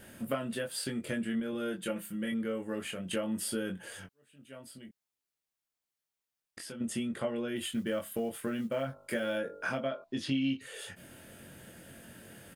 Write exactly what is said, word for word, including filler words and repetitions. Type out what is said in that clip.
Van Jefferson, Kendre Miller, Jonathan Mingo, Roschon Johnson. Roschon Johnson, seventeen correlation, be our fourth running back. Uh, how about, is he...